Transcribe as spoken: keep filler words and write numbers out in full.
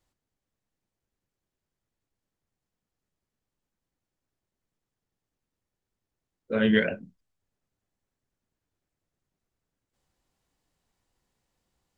Tá ligado?